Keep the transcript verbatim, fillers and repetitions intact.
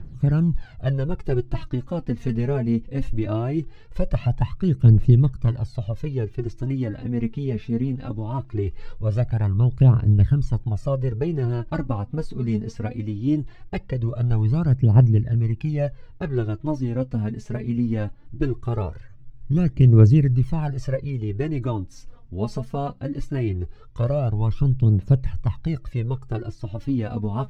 آخرا أن مكتب التحقيقات الفيدرالي إف بي آي فتح تحقيقا في مقتل الصحفية الفلسطينية الأمريكية شيرين أبو عاقلة، وذكر الموقع أن خمسة مصادر بينها أربعة مسؤولين إسرائيليين أكدوا أن وزارة العدل الأمريكية أبلغت نظيرتها الإسرائيلية بالقرار. لكن وزير الدفاع الإسرائيلي بيني غانتس وصف الاثنين قرار واشنطن فتح تحقيق في مقتل الصحفية أبو عاقلة